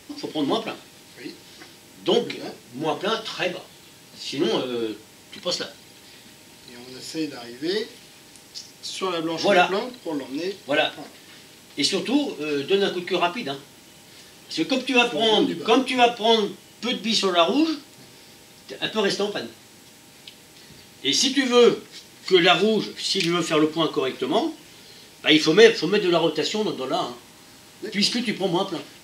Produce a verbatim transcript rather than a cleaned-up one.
Il faut prendre moins plein. Oui. Donc, moins plein, très bas. Sinon, euh, tu passes là. Et on essaye d'arriver sur la blanche voilà. de plante pour l'emmener. Voilà. Et surtout, euh, donne un coup de queue rapide. Hein. Parce que comme tu vas prendre, comme tu vas prendre peu de billes sur la rouge, un peu rester en panne. Et si tu veux que la rouge, si tu veux faire le point correctement, bah, il faut mettre, faut mettre de la rotation dans, dans là, hein, puisque tu prends moins plein.